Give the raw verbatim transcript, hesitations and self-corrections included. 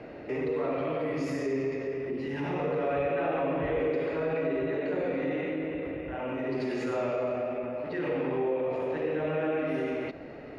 twabyumvise igihe habaga inama muri Vatikani ya kabiri aramuherekeza kugira ngo afatanye n'abandi